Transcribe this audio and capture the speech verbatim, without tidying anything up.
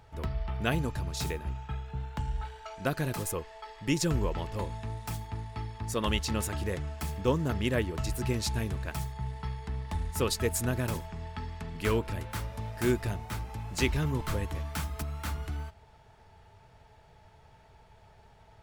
とないのかもしれない。だからこそビジョンを持とう。その道の先でどんな未来を実現したいのか。そしてつながろう。業界、空間、時間を超えて。